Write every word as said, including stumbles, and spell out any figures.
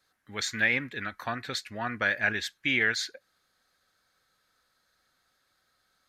It was named in a contest won by Alice Beers.